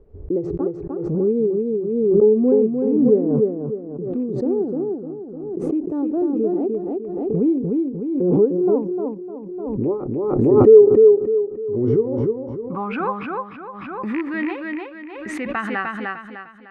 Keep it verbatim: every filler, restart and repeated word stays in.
N'est-ce pas? Oui, au moins douze heures. douze heures? C'est un vol direct? Oui, oui, oui, heureusement. Moi, moi, moi, Théo, Théo. Bonjour. Bonjour. Bonjour. Vous venez? C'est par là.